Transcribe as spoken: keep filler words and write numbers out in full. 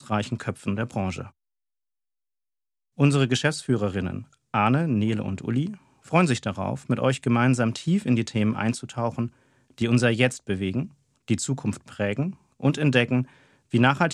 reichen Köpfen der Branche. Unsere Geschäftsführerinnen Arne, Nele und Uli freuen sich darauf, mit euch gemeinsam tief in die Themen einzutauchen, die unser Jetzt bewegen, die Zukunft prägen und entdecken, wie nachhaltig